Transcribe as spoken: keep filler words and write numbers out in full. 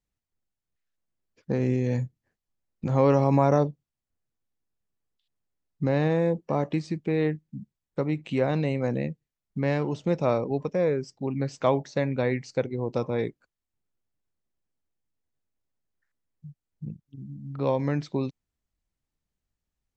सही है। और हमारा, मैं पार्टिसिपेट कभी किया नहीं मैंने। मैं उसमें था, वो पता है स्कूल में स्काउट्स एंड गाइड्स करके होता था एक। Government school.